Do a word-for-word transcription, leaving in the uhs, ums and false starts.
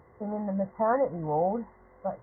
and in the maternity ward, but